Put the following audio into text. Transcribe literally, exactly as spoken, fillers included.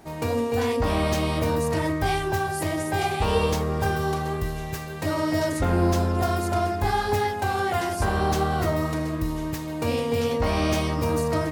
Compañeros, cantemos este himno, todos juntos con todo el corazón. Elevemos con